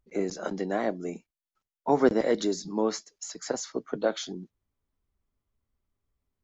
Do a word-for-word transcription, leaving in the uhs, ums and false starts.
is undeniably Over the Edge's most successful production.